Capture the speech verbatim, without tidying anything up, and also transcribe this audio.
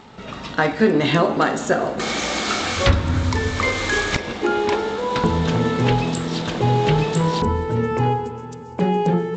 I couldn't help myself.